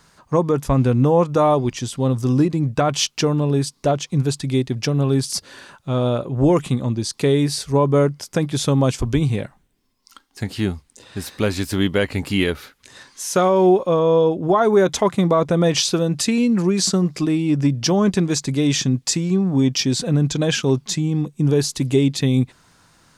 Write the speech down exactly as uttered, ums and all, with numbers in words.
Robert van der Noorda, which is one of the leading Dutch journalists, Dutch investigative journalists uh, working on this case. Robert, thank you so much for being here. Thank you. It's a pleasure to be back in Kiev. So, uh, why we are talking about M H seventeen, recently the Joint Investigation Team, which is an international team investigating